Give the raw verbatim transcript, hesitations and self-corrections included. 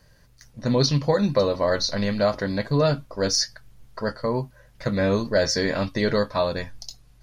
The most important boulevards are named after Nicola Grisko, Camille Ressu and Theodore Palade.